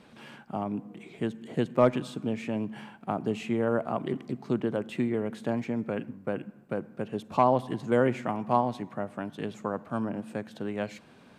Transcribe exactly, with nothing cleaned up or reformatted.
Um, his, his budget submission uh, this year um, it included a two-year extension, but, but, but, but his policy, his very strong policy preference is for a permanent fix to the S